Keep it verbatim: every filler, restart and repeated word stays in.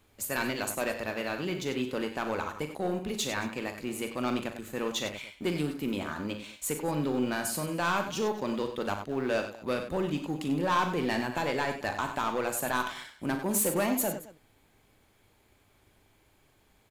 Resterà nella storia per aver alleggerito le tavolate, complice anche la crisi economica più feroce degli ultimi anni. Secondo un sondaggio condotto da Paul, Polly Cooking Lab, il Natale light a tavola sarà una conseguenza